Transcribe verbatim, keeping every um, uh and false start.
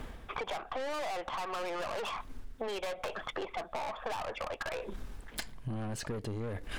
to jump to at a time where we really needed things to be simple. So that was really great. Well, that's great to hear.